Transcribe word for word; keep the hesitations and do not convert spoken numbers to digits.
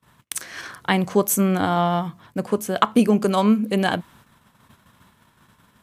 einen kurzen, äh, eine kurze Abbiegung genommen in eine